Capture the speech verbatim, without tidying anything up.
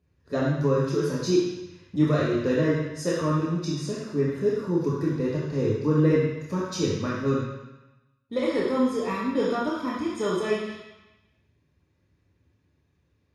gắn với chuỗi giá trị. Như vậy, tới đây sẽ có những chính sách khuyến khích khu vực kinh tế tập thể vươn lên, phát triển mạnh hơn. Lễ khởi công dự án đường cao tốc Phan Thiết - Dầu Giây